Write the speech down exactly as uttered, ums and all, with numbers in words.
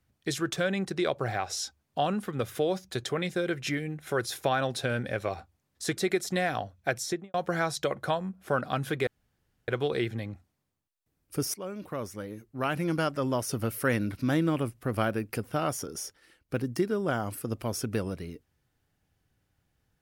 is returning to the Opera House, on from the fourth to twenty-third of June for its final term ever. So tickets now at sydney opera house dot com for an unforgettable evening. For Sloane Crosley, writing about the loss of a friend may not have provided catharsis, but it did allow for the possibility